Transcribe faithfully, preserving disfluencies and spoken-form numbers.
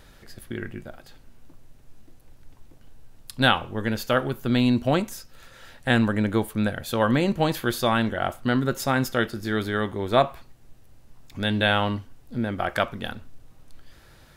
if we were to do that. Now, we're going to start with the main points, and we're going to go from there. So our main points for a sine graph, remember that sine starts at zero, zero, goes up, and then down, and then back up again.